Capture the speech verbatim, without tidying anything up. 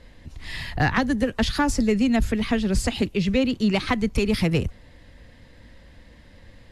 عدد الأشخاص الذين في الحجر الصحي الإجباري إلى حد التاريخ هذا